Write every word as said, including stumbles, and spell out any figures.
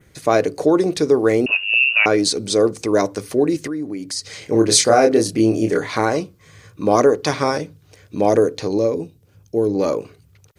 classified according to the range of values observed throughout the forty-three weeks and were described as being either high, moderate to high, moderate to low, or low.